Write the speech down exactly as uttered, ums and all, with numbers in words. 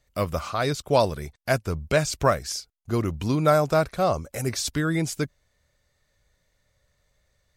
of the highest quality at the best price. Go to Blue Nile dot com and experience the